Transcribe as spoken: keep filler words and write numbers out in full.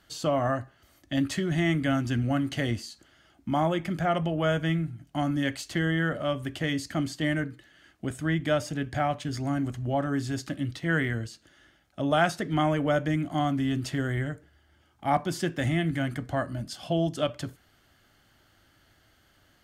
S A R, and two handguns in one case. Moly-compatible webbing on the exterior of the case comes standard with three gusseted pouches lined with water-resistant interiors. Elastic moly webbing on the interior, opposite the handgun compartments, holds up to